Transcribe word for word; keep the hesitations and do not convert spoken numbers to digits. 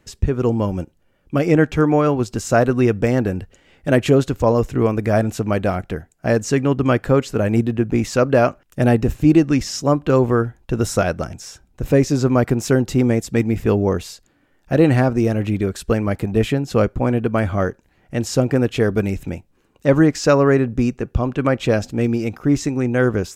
This pivotal moment. My inner turmoil was decidedly abandoned, and I chose to follow through on the guidance of my doctor. I had signaled to my coach that I needed to be subbed out, and I defeatedly slumped over to the sidelines. The faces of my concerned teammates made me feel worse. I didn't have the energy to explain my condition, so I pointed to my heart and sunk in the chair beneath me. Every accelerated beat that pumped in my chest made me increasingly nervous